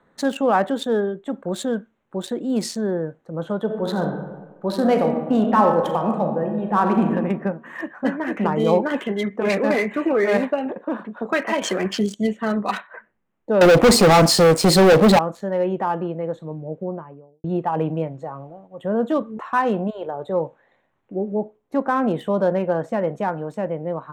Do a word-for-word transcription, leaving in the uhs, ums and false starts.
吃出来就是就不是不是意式，怎么说就不是很不是那种地道的传统的意大利的那个那肯定奶油，那肯定不是，我感觉中国人一般不会太喜欢吃西餐吧。对，我不喜欢吃，其实我不想吃那个意大利那个什么蘑菇奶油意大利面这样的，我觉得就太腻了。就我我就刚刚你说的那个下点酱油，下点那个